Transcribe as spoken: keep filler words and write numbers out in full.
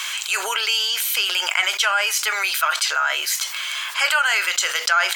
You will leave feeling energised and revitalised. Head on over to the Dive